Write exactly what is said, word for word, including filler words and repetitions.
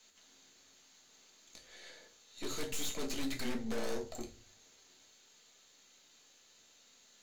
я хочу смотреть грибалку